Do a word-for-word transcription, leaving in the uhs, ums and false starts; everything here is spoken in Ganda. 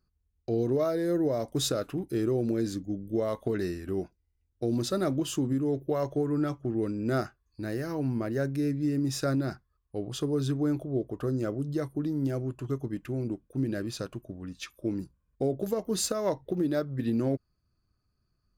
Olwaleero lwakusatu era omwezi guggwaako leero. Omusana gusuubirwa okwaka olunaku lwonna, naye awo mu malya g'ebyemisana obusobozi bw'enkuba okutonnya bujja kulinnya butuuke ku bitundu kkumi na bisatu ku buli kikumi. Okuva ku ssaawa kkumi na bbiri